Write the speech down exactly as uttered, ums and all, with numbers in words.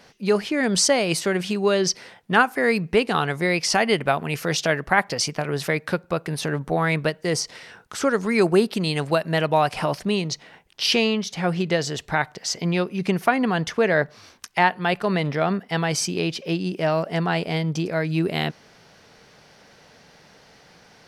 You'll hear him say sort of he was not very big on or very excited about when he first started practice. He thought it was very cookbook and sort of boring, but this sort of reawakening of what metabolic health means changed how he does his practice. And you you can find him on Twitter at Michael Mindrum, M I C H A E L M I N D R U M.